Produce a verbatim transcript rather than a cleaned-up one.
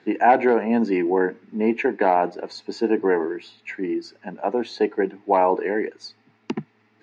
The Adro-Anzi were nature gods of specific rivers, trees, and other sacred wild areas.